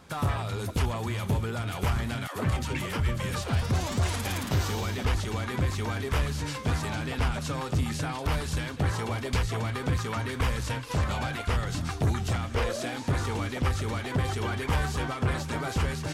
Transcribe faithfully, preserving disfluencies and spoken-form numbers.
Two a we a bubble and a wine and a rockin' to the heavy bassline. You are the best, you are the best, you are the best. Best in the north, south, east and west. Empress, you are the best, you are the best, you are the best. Nobody curse, good job bless. Empress, you are the best, you are the best, you are the best. Never bless, never stress.